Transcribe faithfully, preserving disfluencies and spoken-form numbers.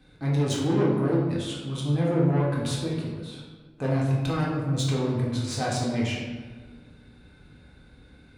and his real greatness was never more conspicuous than at the time of Mister Lincoln's assassination.